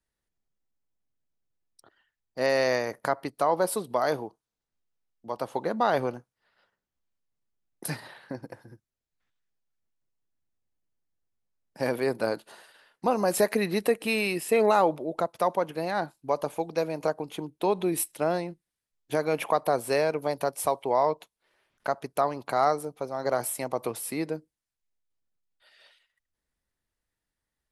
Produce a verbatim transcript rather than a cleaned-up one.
É capital versus bairro. Botafogo é bairro, né? É verdade. Mano, mas você acredita que, sei lá, o, o capital pode ganhar? Botafogo deve entrar com um time todo estranho. Já ganhou de quatro a zero, vai entrar de salto alto. Capital em casa, fazer uma gracinha pra torcida.